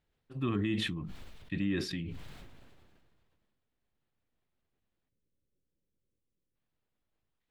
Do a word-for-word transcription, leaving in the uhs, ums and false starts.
Do ritmo, diria assim.